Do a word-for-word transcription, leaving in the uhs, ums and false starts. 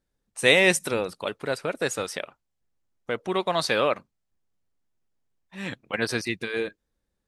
Cestros, ¿cuál pura suerte, socio? Fue puro conocedor. Bueno, socito.